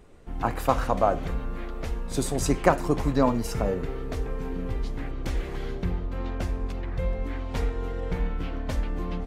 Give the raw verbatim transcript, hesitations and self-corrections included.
à Kfar Chabad. Ce sont ces quatre coudées en Israël.